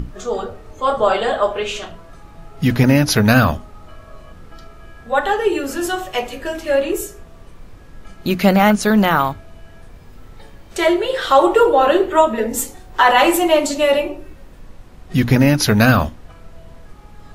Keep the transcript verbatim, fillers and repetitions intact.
role for boiler operation? You can answer now. What are the uses of ethical theories? You can answer now. Tell me, how do moral problems arise in engineering? You can answer now.